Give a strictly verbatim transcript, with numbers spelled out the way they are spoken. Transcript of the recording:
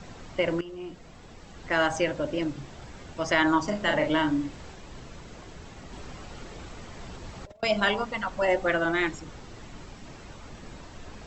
termine cada cierto tiempo. O sea, no se está arreglando. O es algo que no puede perdonarse.